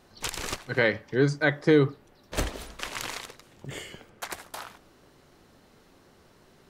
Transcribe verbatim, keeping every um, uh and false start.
Okay, here's Act Two.